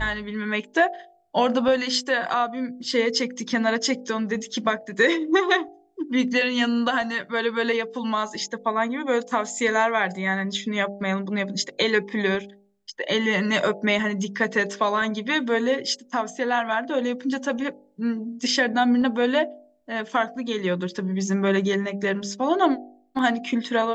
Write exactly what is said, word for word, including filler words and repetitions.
yani bilmemekte. Orada böyle işte abim şeye çekti, kenara çekti onu, dedi ki bak dedi büyüklerin yanında hani böyle böyle yapılmaz işte falan gibi böyle tavsiyeler verdi. Yani hani şunu yapmayalım, bunu yapın, işte el öpülür, işte elini öpmeye hani dikkat et falan gibi böyle işte tavsiyeler verdi. Öyle yapınca tabii m, dışarıdan birine böyle e, farklı geliyordur tabii bizim böyle geleneklerimiz falan, ama hani kültürel